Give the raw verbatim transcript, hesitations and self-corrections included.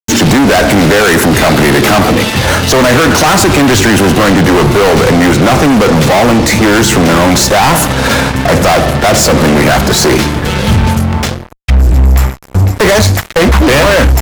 To do that can vary from company to company. So when I heard Classic Industries was going to do a build and use nothing but volunteers from their own staff, I thought that's something we have to see. Hey guys. Hey, Dan.